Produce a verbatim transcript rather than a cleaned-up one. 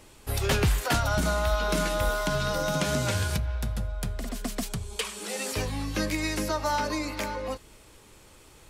मेरी जिंदगी सवारी